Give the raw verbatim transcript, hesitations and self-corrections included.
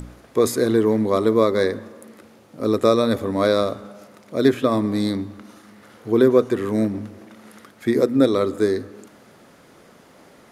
बस अहले रोम गालिब आ गए। अल्लाह ताला ने फरमाया अलिफ लाम मीम गुलिबतिर रूम फ़ी अदनल अर्ज़